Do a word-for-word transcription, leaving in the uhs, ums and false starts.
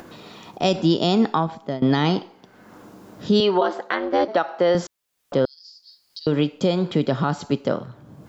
At the end of the night, he was under doctor's orders to return to the hospital.